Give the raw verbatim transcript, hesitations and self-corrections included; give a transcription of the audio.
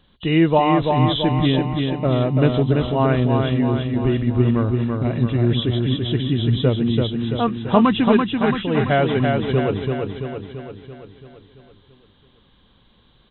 Dave Oss, incipient uh, mental decline as you, you baby boomer uh, into your sixties and seventies. Um, how much of it actually has any utility?